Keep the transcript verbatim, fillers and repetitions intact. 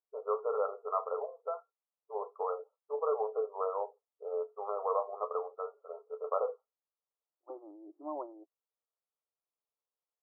que yo te realice una pregunta, tú escoges tu pregunta y luego eh, tú me vuelvas una pregunta diferente, ¿te parece? Buenísimo, buenísimo.